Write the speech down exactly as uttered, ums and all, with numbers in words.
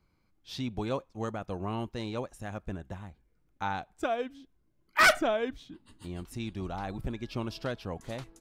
She, boy, yo, worry about the wrong thing. Yo, said her finna die. I type shit. Type shit. E M T, dude. All right, we finna get you on the stretcher, okay?